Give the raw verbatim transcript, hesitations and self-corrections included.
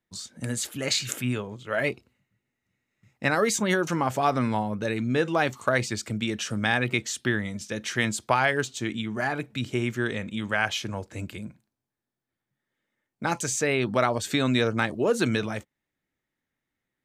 in its fleshy feels, right? And I recently heard from my father-in-law that a midlife crisis can be a traumatic experience that transpires to erratic behavior and irrational thinking. Not to say what I was feeling the other night was a midlife.